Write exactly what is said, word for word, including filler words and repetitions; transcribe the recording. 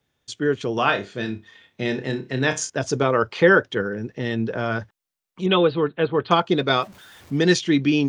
spiritual life, and and and and that's that's about our character. And and uh, you know, as we're as we're talking about ministry being